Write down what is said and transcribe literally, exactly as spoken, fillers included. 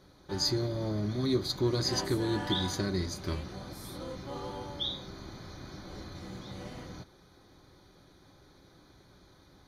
Pareció muy oscuro, así es que voy a utilizar esto.